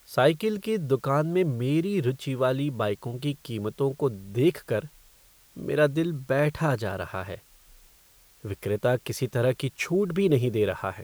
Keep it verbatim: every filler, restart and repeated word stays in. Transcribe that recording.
Cycle की दुकान में मेरी रुचि वाली बाइकों की कीमतों को देख कर मेरा दिल बैठा जा रहा है। विक्रेता किसी तरह की छूट भी नहीं दे रहा है।